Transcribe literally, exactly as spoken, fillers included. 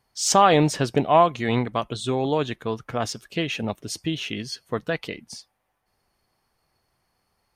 Science has been arguing about the zoological classification of the species for decades.